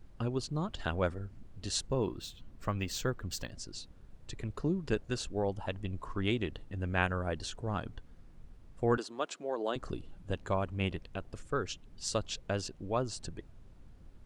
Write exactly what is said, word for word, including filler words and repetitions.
I was not, however, disposed, from these circumstances, to conclude that this world had been created in the manner I described, for it is much more likely that God made it at the first such as it was to be.